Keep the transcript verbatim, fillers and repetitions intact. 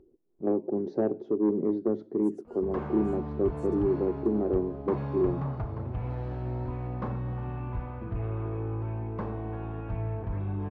El concert sovint és descrit com el clímax del període primerenc de Philon.